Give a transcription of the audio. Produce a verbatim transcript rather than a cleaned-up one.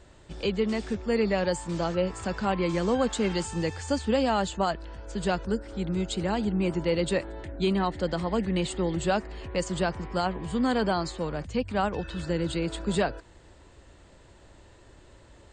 Edirne Kırklareli arasında ve Sakarya Yalova çevresinde kısa süre yağış var. Sıcaklık yirmi üç ila yirmi yedi derece. Yeni haftada hava güneşli olacak ve sıcaklıklar uzun aradan sonra tekrar otuz dereceye çıkacak.